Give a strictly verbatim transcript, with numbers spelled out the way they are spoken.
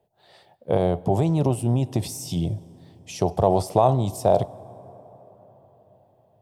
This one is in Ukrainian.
Повинні розуміти всі, що в православній церкві